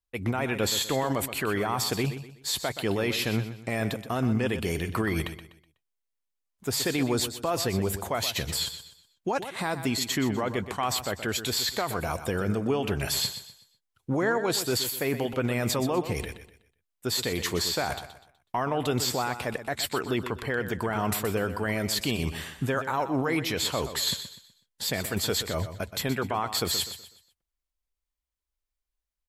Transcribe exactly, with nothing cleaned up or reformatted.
ignited a storm of curiosity, speculation, and unmitigated greed. The city was buzzing with questions. What had these two rugged prospectors discovered out there in the wilderness? Where was this fabled bonanza located? The stage was set. Arnold and Slack had expertly prepared the ground for their grand scheme, their outrageous hoax. San Francisco, a tinderbox of...